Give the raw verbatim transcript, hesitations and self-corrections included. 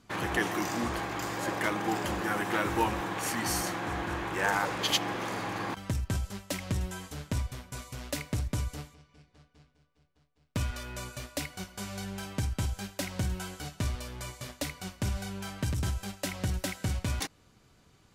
Après quelques gouttes, c'est Calbo qui vient avec l'album six. Yeah.